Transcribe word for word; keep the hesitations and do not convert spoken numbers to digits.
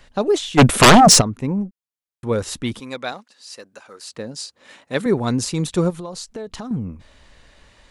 "I wish you'd find something worth speaking about," said the hostess. "Everyone seems to have lost their tongue."